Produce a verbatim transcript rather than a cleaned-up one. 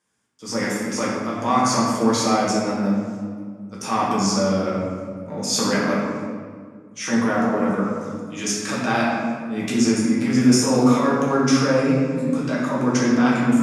So it's like a, it's like a box on four sides, and then the, the top is uh, all saran, like shrink wrap or whatever. You just cut that, and it gives it, it gives you this little cardboard tray. You can put that cardboard tray back in the